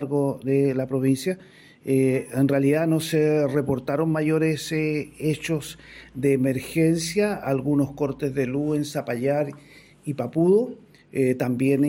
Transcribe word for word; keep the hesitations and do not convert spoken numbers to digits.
de la provincia. Eh, en realidad no se reportaron mayores eh, hechos de emergencia, algunos cortes de luz en Zapallar y Papudo, eh, también